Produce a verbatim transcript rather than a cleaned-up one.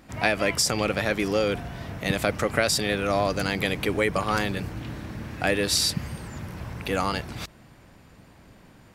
I have like somewhat of a heavy load, and if I procrastinate at all, then I'm gonna get way behind, and I just get on it.